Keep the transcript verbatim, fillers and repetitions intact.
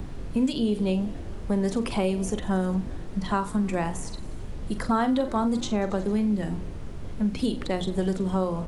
In the evening, when little Kay was at home and half undressed, he climbed up on the chair by the window and peeped out of the little hole.